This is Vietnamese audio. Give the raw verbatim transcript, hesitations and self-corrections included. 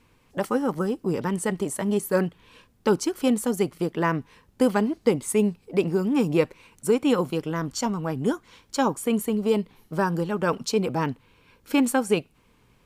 đã phối hợp với Ủy ban nhân dân thị xã Nghi Sơn tổ chức phiên giao dịch việc làm, tư vấn tuyển sinh, định hướng nghề nghiệp, giới thiệu việc làm trong và ngoài nước cho học sinh, sinh viên và người lao động trên địa bàn. Phiên giao dịch